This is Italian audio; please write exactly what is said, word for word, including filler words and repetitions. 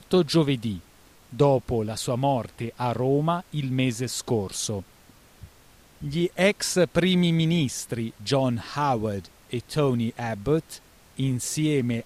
fatto giovedì, dopo la sua morte a Roma il mese scorso. Gli ex primi ministri John Howard e Tony Abbott, insieme